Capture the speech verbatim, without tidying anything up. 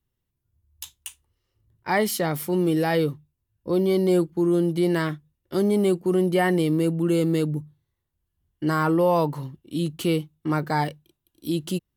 Aisha Funmilayo, onye na-ekwuru ndị na onye na-ekwuru ndị a na-emegburu emegbu na-alụ ọgụ ike maka ikike